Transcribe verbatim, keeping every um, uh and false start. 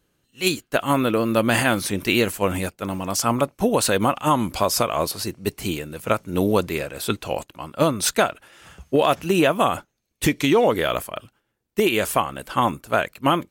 lite annorlunda med hänsyn till erfarenheterna man har samlat på sig. Man anpassar alltså sitt beteende för att nå det resultat man önskar. Och att leva, tycker jag i alla fall, det är fan ett hantverk. Man